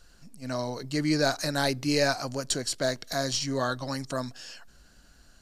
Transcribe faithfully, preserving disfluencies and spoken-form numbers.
you know, give you the, an idea of what to expect as you are going from